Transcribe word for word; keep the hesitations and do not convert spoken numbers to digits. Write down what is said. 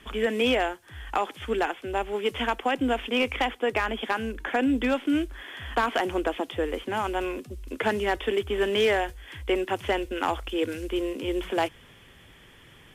diese Nähe auch zulassen. Da wo wir Therapeuten oder Pflegekräfte gar nicht ran können dürfen, darf ein Hund das natürlich. Ne? Und dann können die natürlich diese Nähe den Patienten auch geben, die ihnen vielleicht